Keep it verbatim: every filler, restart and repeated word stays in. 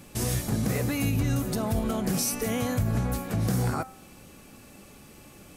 Maybe you don't understand.